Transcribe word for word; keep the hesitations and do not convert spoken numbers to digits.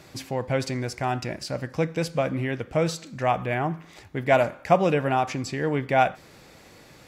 for posting this content. So if I click this button here, the post drop down, we've got a couple of different options here. We've got